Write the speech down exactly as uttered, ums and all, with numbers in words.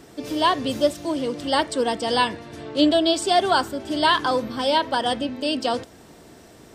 विदेश को हेउथिला चोरा चालान इंडोनेशिया रु आसुथिला आउ भाया पारादीप दे जाउ